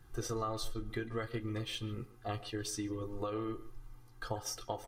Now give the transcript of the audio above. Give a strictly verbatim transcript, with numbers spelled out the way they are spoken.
This allows for good recognition accuracy with low cost of